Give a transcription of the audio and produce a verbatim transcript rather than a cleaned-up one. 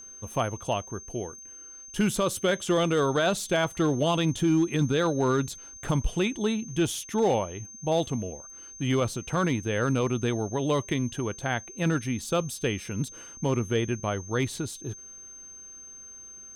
The five o'clock report. Two suspects are under arrest after wanting to, in their words, completely destroy Baltimore. The U S attorney there noted they were looking to attack energy substations motivated by racist